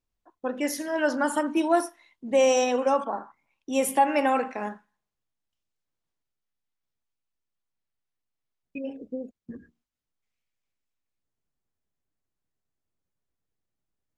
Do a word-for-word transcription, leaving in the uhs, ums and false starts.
porque es uno de los más antiguos de Europa y está en Menorca. Sí, sí.